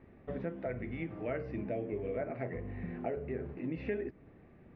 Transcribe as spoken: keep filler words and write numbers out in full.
তাৰপিছত তাৰ বিক্ৰী হোৱাৰ চিন্তাও কৰিব লগা নাথাকে আৰু ইনিচিয়েল